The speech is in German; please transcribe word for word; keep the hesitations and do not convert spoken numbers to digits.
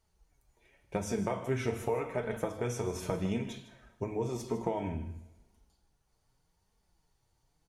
Das simbabwische Volk hat etwas Besseres verdient und muss es bekommen.